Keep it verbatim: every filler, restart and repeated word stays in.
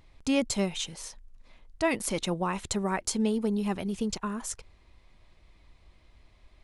Dear Tertius, don't set your wife to write to me when you have anything to ask.